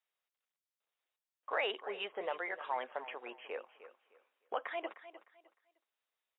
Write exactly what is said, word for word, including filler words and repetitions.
Great, we'll use the number you're calling from to reach you. What kind of... kind of, kind of